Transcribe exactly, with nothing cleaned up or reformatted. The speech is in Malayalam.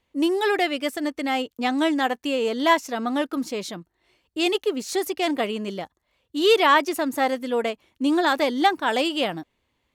നിങ്ങളുടെ വികസനത്തിനായി ഞങ്ങൾ നടത്തിയ എല്ലാ ശ്രമങ്ങൾക്കും ശേഷം, എനിക്ക് വിശ്വസിക്കാൻ കഴിയുന്നില്ല, ഈ രാജിസംസാരത്തിലൂടെ നിങ്ങൾ അതെല്ലാം കളയുകയാണ്.